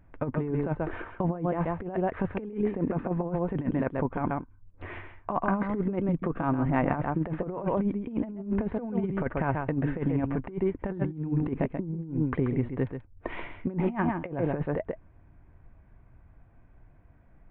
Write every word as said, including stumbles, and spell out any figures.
oplevelser, og hvor jeg spiller forskellige eksempler fra vores Talentlab-program. Og afslutningen i programmet her i aften, der får du også lige en af mine personlige podcast-anbefalinger på det, der lige nu ligger i min playliste. Men her, eller først